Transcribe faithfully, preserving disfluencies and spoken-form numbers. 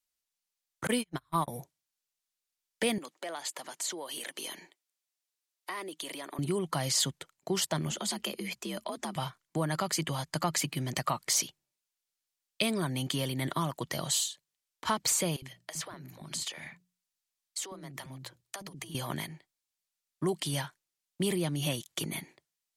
Ryhmähau. Pennut pelastavat suohirviön. Äänikirjan on julkaissut kustannusosakeyhtiö Otava vuonna kaksituhattakaksikymmentäkaksi. Englanninkielinen alkuteos Pup Save a Swamp Monster. Suomentanut Tatu Tiihonen. Lukija Mirjami Heikkinen.